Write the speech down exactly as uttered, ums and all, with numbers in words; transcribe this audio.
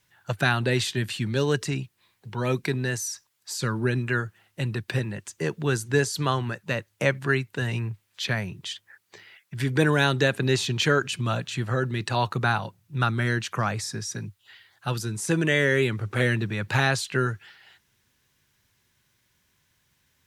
a foundation of humility, brokenness, surrender, and dependence. It was this moment that everything changed. If you've been around Definition Church much, you've heard me talk about my marriage crisis. And I was in seminary and preparing to be a pastor.